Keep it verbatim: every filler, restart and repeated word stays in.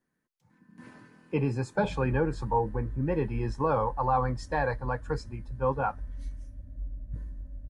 It is especially noticeable when humidity is low, allowing static electricity to build up.